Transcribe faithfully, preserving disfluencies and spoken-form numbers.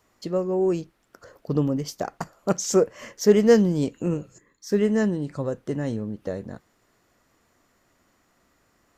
一番が多い子供でした。そ、それなのに、うん、それなのに変わってないよみたいな。